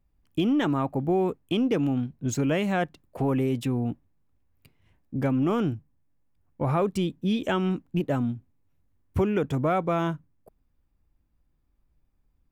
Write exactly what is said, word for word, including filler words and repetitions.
Inna maako boo inde mum Zulayhat Kooleejo. Ngam non o hawti ƴii'am ɗiɗam, pullo to baaba